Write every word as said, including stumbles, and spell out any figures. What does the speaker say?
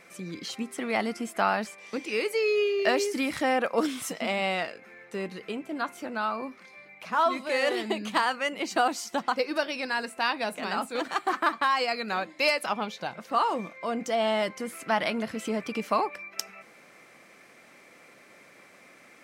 sind Schweizer Reality-Stars. Und die Ösi! Österreicher und äh, der international Calvin. Calvin ist auch am Start. Der überregionale Stargast, genau. Meinst du? Ja, genau. Der ist auch am Start. Voll. Und äh, das wäre eigentlich unsere heutige Folge.